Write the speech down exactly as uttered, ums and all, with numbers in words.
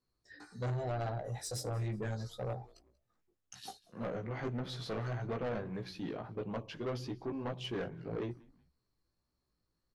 ده إحساس رهيب يعني بصراحة. الواحد نفسه صراحة يحضرها، يعني نفسي أحضر ماتش كده، بس يكون ماتش يعني لو إيه